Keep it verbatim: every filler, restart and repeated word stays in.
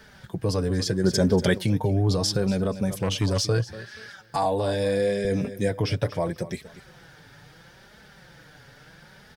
Kúpil za deväťdesiatdeväť centov tretinkovú zase v nevratnej fľaši zase. Ale akože tá kvalita tých